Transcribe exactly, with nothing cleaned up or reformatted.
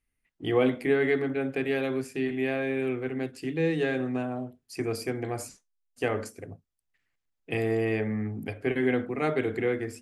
Igual creo que me plantearía la posibilidad de devolverme a Chile ya en una situación demasiado extrema. Eh, espero que no ocurra, pero creo que sí.